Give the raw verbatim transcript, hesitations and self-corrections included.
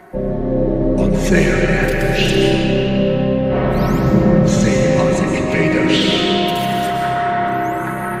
Unfair actors. They are the invaders.